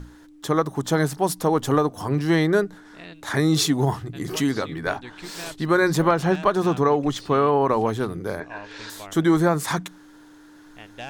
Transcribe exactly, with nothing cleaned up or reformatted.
전라도 고창에서 버스 타고 전라도 광주에 있는 단식원 일주일 갑니다. 이번엔 제발 살 빠져서 돌아오고 싶어요 라고 하셨는데 저도 요새 한 사